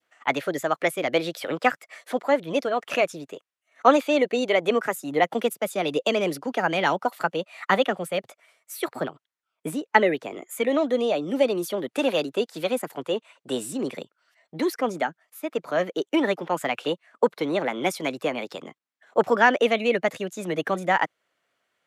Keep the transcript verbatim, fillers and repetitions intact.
À défaut de savoir placer la Belgique sur une carte, font preuve d'une étonnante créativité. En effet, le pays de la démocratie, de la conquête spatiale et des M and M's goût caramel a encore frappé avec un concept surprenant. The American, c'est le nom donné à une nouvelle émission de télé-réalité qui verrait s'affronter des immigrés. douze candidats, sept épreuves et une récompense à la clé, obtenir la nationalité américaine. Au programme, évaluer le patriotisme des candidats à